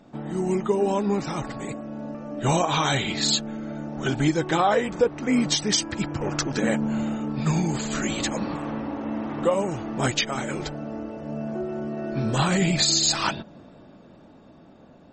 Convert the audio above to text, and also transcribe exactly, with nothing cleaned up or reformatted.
You will go on without me. Your eyes will be the guide that leads this people to their new freedom. Go, my child. My son.